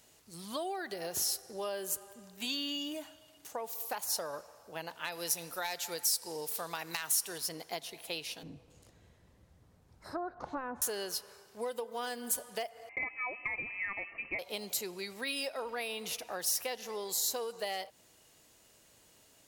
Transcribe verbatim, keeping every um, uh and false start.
Lourdes was the professor when I was in graduate school for my master's in education. Her classes were the ones that into. We rearranged our schedules so that